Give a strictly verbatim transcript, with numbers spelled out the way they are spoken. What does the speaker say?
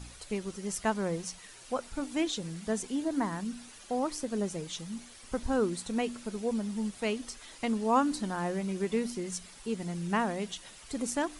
to be able to discover is, what provision does either man or civilization propose to make for the woman whom fate and wanton irony reduces, even in marriage, to the self